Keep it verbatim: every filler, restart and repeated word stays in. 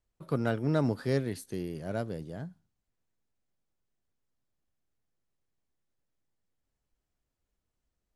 con alguna mujer, este, árabe allá.